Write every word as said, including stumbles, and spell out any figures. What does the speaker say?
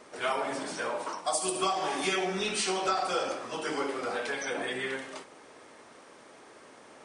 Trouwen is zichzelf. A spus, Doamne, eu niciodată nu te voi trăda.